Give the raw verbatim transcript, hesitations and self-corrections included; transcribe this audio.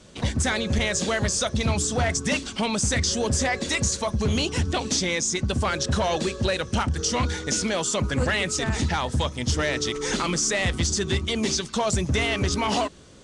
Tiny pants wearing, sucking on swag's dick. Homosexual tactics, fuck with me, don't chance it. To find your car a week later, pop the trunk and smell something rancid. How fucking tragic. I'm a savage to the image of causing damage. My heart